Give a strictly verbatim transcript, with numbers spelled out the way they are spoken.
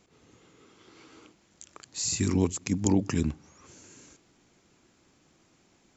сиротский бруклин